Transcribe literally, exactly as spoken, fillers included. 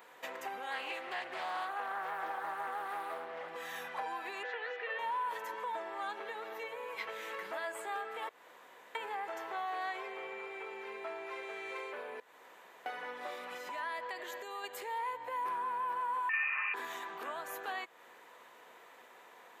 твоим ногам. Увижу взгляд полон любви, глаза прямые твои. Я так жду тебя, Господи.